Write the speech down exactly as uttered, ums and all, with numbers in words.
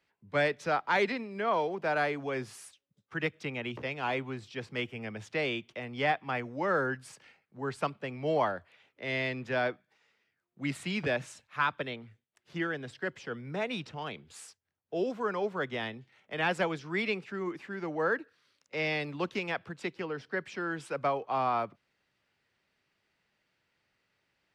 But uh, I didn't know that I was predicting anything. I was just making a mistake, and yet my words were something more. And uh, we see this happening here in the scripture many times, over and over again. And as I was reading through through the word and looking at particular scriptures about uh,